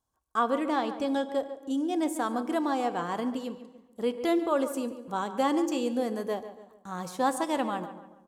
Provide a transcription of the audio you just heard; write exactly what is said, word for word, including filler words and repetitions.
അവരുടെ ഐറ്റങ്ങൾക്ക് ഇങ്ങനെ സമഗ്രമായ വാറന്റിയും റിട്ടേൺ പോളിസിയും വാഗ്ദാനം ചെയ്യുന്നു എന്നത് ആശ്വാസകരമാണ്.